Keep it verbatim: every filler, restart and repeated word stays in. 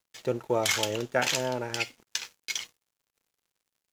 จนกว่าหอยมันจะอ้านะครับ